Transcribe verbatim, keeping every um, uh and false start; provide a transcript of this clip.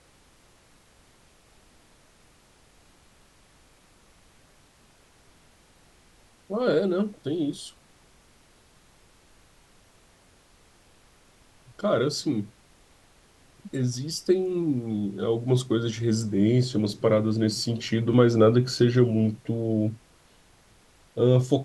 Ah, é, né? Tem isso. Cara, assim, existem algumas coisas de residência, umas paradas nesse sentido, mas nada que seja muito ah,